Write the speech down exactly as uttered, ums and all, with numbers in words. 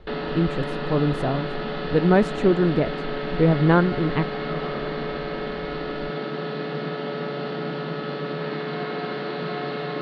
interests for themselves that most children get who have none in act.